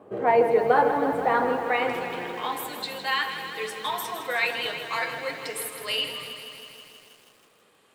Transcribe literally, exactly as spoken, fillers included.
Surprise your loved ones, family, friends. You can also do that. There's also a variety of artwork displayed